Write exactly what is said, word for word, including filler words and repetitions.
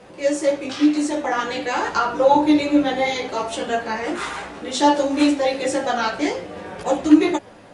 से पीपीटी से पढ़ाने का आप लोगों के लिए भी मैंने एक ऑप्शन रखा है। निशा तुम भी इस तरीके से बना के और तुम भी